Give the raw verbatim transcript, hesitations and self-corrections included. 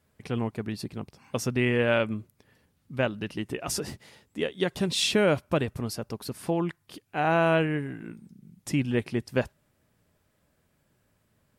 Klanorka bryr sig knappt. Alltså det är väldigt lite. Alltså det, jag kan köpa det på något sätt också. Folk är tillräckligt vett